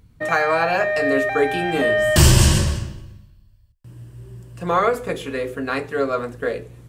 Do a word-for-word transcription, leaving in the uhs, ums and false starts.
Tylada, and there's breaking news. Tomorrow is picture day for ninth through eleventh grade.